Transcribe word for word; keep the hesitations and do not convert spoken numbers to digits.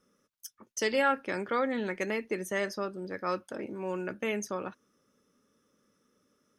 Tsöliaakia on krooniline geneetilise eelsoodumusega autoimmuunne peensoolehaigus.